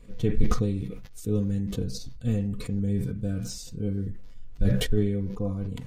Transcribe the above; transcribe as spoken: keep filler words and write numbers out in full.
typically filamentous and can move about through bacterial gliding.